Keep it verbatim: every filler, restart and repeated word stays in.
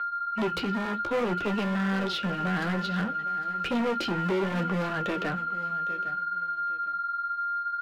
Jotich mapol pe gimaro cimo baraja pien ni tic bedo maduong' adada.